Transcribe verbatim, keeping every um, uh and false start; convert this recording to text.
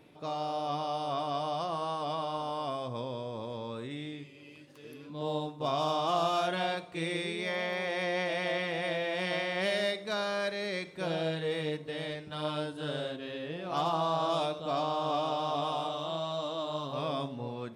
होई मुबारक ये गर कर दे नजर आका